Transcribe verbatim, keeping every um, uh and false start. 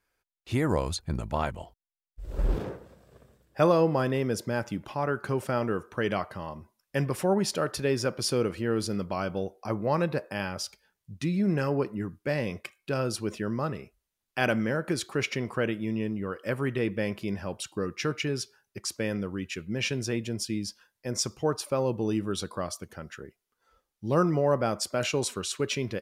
Heroes in the Bible. Hello, my name is Matthew Potter, co-founder of Pray dot com. And before we start today's episode of Heroes in the Bible, I wanted to ask, do you know what your bank does with your money? At America's Christian Credit Union, your everyday banking helps grow churches, expand the reach of missions agencies, and supports fellow believers across the country. Learn more about specials for switching to